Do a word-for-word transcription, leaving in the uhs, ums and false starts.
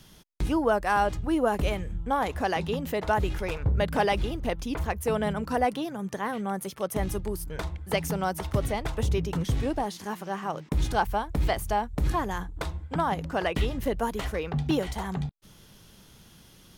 You work out, we work in. Neu Collagen Fit Body Cream. Mit Kollagen-Peptid-Fraktionen, um Kollagen um dreiundneunzig Prozent zu boosten. sechsundneunzig Prozent bestätigen spürbar straffere Haut. Straffer, fester, praller. Neu Collagen Fit Body Cream. Biotherm.